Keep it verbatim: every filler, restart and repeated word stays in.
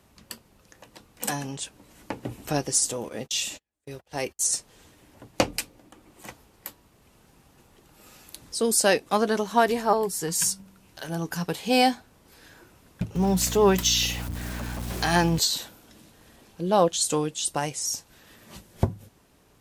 and further storage for your plates. There's also other little hidey holes. There's a little cupboard here, more storage, and a large storage space